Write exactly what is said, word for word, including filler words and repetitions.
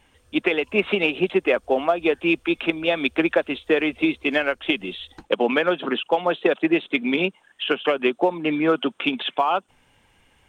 Η τελετή συνεχίζεται ακόμα γιατί υπήρχε μια μικρή καθυστέρηση στην έναρξή της. Επομένως, βρισκόμαστε αυτή τη στιγμή στο στρατιωτικό μνημείο του Kings Park